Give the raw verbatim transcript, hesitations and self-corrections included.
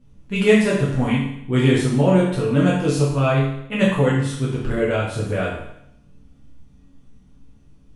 begins at the point where there is a motive to limit the supply in accordance with the paradox of value.